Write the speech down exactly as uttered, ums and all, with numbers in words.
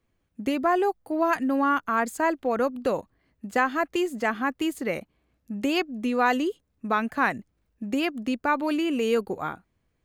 ᱫᱮᱵᱟᱞᱳᱠ ᱠᱚᱣᱟᱜ ᱱᱚᱣᱟ ᱟᱨᱥᱟᱞ ᱯᱚᱨᱚᱵᱽ ᱫᱚ ᱡᱟᱦᱟᱸᱛᱤᱥ ᱡᱟᱦᱟᱸᱛᱤᱥ ᱨᱮ ᱫᱮᱵᱽ ᱫᱤᱣᱟᱞᱤ ᱵᱟᱝᱠᱷᱟᱱ ᱫᱮᱵᱽ ᱫᱤᱯᱟᱵᱚᱞᱤ ᱞᱟᱹᱭᱚᱜᱚᱜᱼᱟ ᱾